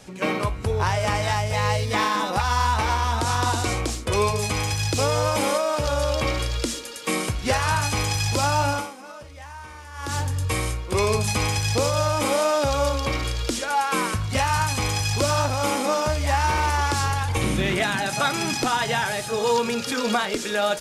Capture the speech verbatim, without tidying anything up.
Ay, ay, ay, ay, ya va. Oh, oh, oh, ya va. Oh, oh, oh, ya, ya, oh, ya. They are a vampire coming to my blood.